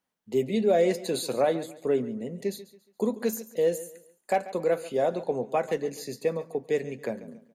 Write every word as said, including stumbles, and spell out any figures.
Debido a estos rayos prominentes, Crookes es cartografiado como parte del sistema copernicano.